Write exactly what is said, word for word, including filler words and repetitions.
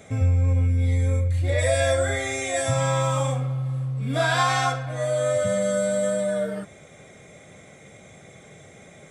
You carry on my